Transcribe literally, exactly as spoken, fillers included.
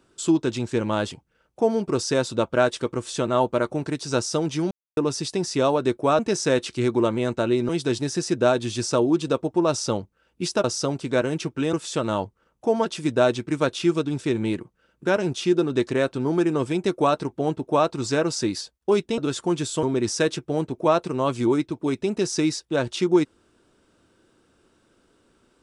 consulta de enfermagem, como um processo da prática profissional para a concretização de um modelo assistencial adequado. trinta e sete que regulamenta a Lei das necessidades de saúde da população, estação que garante o pleno profissional, como atividade privativa do enfermeiro, garantida no Decreto número noventa e quatro ponto quatrocentos e seis, oitenta e dois, condições número sete ponto quatrocentos e noventa e oito, oitenta e seis, e artigo oitenta.